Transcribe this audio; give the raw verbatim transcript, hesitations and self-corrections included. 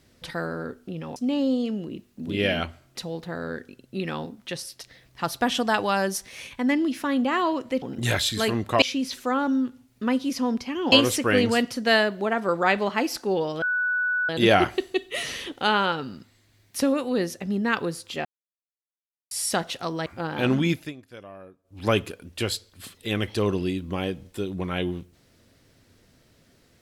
her, you know, name. We, we yeah. told her, you know, just how special that was. And then we find out that yeah, she's like, from Car- she's from Mikey's hometown. Colorado Basically Springs. Went to the whatever rival high school. Yeah. um. So it was. I mean, that was just such a like. Um, and we think that our like just anecdotally, my the when I